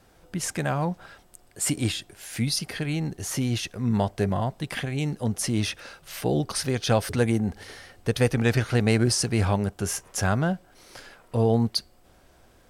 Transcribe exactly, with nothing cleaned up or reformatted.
Bis genau. Sie ist Physikerin, sie ist Mathematikerin und sie ist Volkswirtschaftlerin. Dort werden wir einfach ein bisschen mehr wissen, wie hängt das zusammen. Und